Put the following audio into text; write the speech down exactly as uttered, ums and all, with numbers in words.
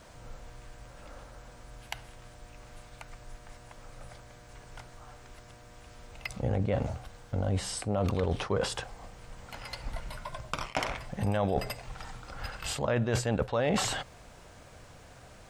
And again, a nice snug little twist. And now we'll slide this into place.